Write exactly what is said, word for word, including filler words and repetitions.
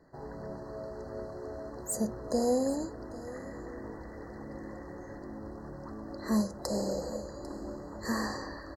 吸って吐いて、はぁ